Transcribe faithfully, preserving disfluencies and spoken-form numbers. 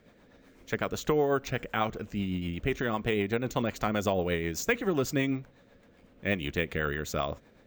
Check out the store, check out the Patreon page, and until next time, as always, thank you for listening, and you take care of yourself.